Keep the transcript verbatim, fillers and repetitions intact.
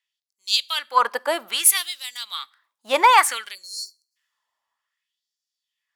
நேபாள் போறதுக்கு விசாவே வேணாமா? என்னையா சொல்ற நீ?